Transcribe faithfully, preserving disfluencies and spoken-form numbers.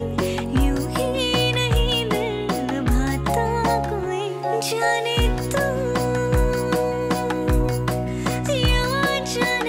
जाने तू